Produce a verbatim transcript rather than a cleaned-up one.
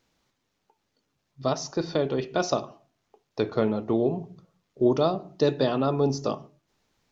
Was gefällt euch besser, der Kölner Dom oder der Berner Münster?